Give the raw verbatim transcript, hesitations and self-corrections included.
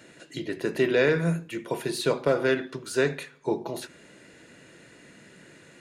Il était élève du professeur Paweł Puczek au conservatoire.